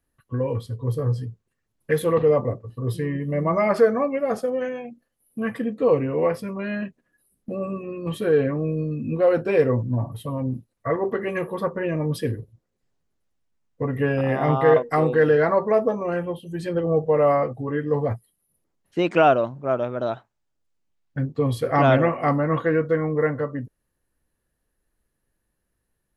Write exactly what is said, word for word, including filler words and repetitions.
closet, cosas así. Eso es lo que da plata. Pero si me mandan a hacer, no, mira, hazme un escritorio o hazme un, no sé, un, un gavetero. No, son algo pequeño, cosas pequeñas no me sirven. Porque Ah, aunque, ok. aunque le gano plata, no es lo suficiente como para cubrir los gastos. Sí, claro, claro, es verdad. Entonces, a menos, Claro. a menos que yo tenga un gran capital